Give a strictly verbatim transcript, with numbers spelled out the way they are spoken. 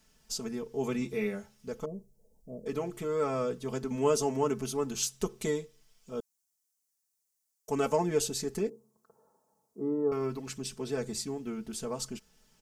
ça veut dire over the air, d'accord? Et donc, euh, il y aurait de moins en moins de besoin de stocker euh, qu'on a vendu à la société. Et euh, donc, je me suis posé la question de, de savoir ce que je